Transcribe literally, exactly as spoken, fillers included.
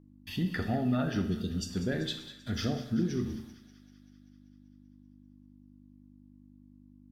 fit grand hommage au botaniste belge Jean Le Joly.